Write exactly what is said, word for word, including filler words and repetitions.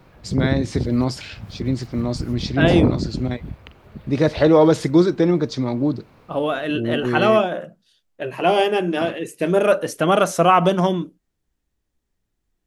اسمها ايه؟ سيف النصر، شيرين سيف النصر، مش شيرين سيف ايوه. النصر، اسمها ايه؟ دي كانت حلوه، اه بس الجزء التاني ما كانتش موجوده. هو ال- و الحلاوه الحلاوه هنا ان استمر استمر الصراع بينهم